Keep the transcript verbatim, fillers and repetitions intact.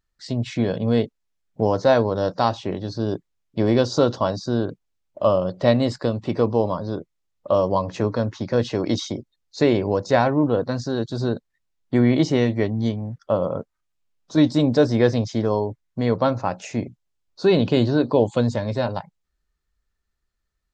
兴趣了，因为我在我的大学就是有一个社团是呃 tennis 跟 pickleball 嘛，就是呃网球跟皮克球一起，所以我加入了，但是就是由于一些原因，呃，最近这几个星期都没有办法去，所以你可以就是跟我分享一下来。